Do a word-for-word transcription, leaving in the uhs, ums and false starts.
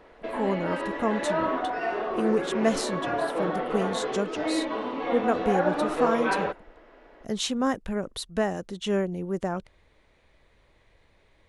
corner of the continent in which messengers from the Queen's judges would not be able to find her, and she might perhaps bear the journey without